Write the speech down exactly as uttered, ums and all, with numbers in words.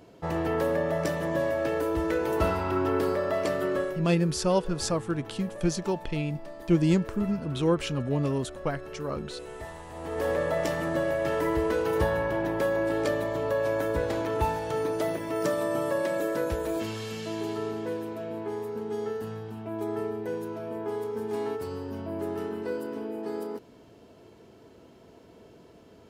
He might himself have suffered acute physical pain through the imprudent absorption of one of those quack drugs.